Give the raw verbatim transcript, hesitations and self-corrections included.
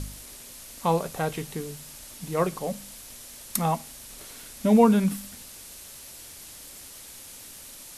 I'll attach it to the article. Well, no more than